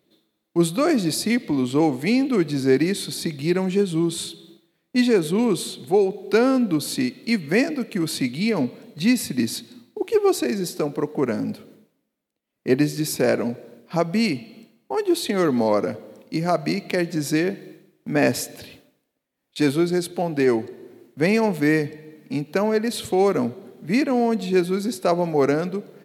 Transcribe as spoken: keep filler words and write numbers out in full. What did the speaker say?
Os dois discípulos, ouvindo-o dizer isso, seguiram Jesus. E Jesus, voltando-se e vendo que o seguiam, disse-lhes: o que vocês estão procurando? Eles disseram: Rabi, onde o Senhor mora? E Rabi quer dizer mestre. Jesus respondeu: venham ver. Então eles foram, viram onde Jesus estava morando